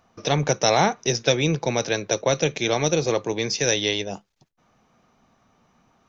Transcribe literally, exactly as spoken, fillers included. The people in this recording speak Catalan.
El tram català és de vint coma trenta-quatre quilòmetres a la província de Lleida.